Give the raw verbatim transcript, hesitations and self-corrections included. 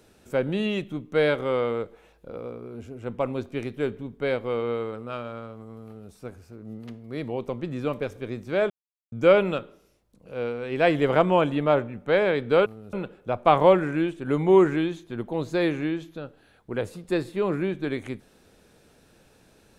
Famille, tout père, euh, euh, j'aime pas le mot spirituel, tout père, euh, euh, ça, oui, bon, tant pis, disons un père spirituel, donne, euh, et là il est vraiment à l'image du père, il donne la parole juste, le mot juste, le conseil juste, ou la citation juste de l'Écriture.